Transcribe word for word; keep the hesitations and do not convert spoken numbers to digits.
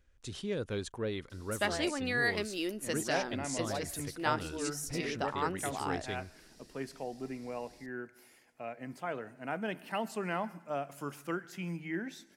To hear those grave and reverent especially when your immune system is just not used to the onslaught. At a place called Living Well here uh, in Tyler. And I've been a counselor now uh, for thirteen years.